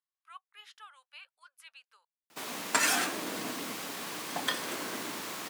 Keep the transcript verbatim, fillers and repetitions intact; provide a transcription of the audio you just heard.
প্রকৃষ্ট রূপে উজ্জীবিত।